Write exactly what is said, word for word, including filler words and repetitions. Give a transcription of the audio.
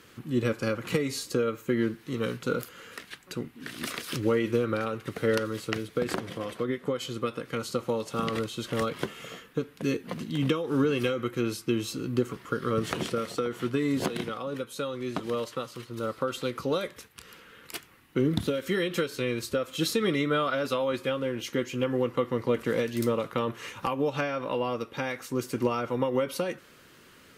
you'd have to have a case to figure, you know, to to weigh them out and compare. I mean, so it's basically impossible. I get questions about that kind of stuff all the time. It's just kind of like it, it, you don't really know because there's different print runs and stuff. So for these, you know, I'll end up selling these as well. It's not something that I personally collect. Boom. So if you're interested in any of this stuff, just send me an email, as always, down there in the description, number one Pokemon collector at gmail dot com. I will have a lot of the packs listed live on my website.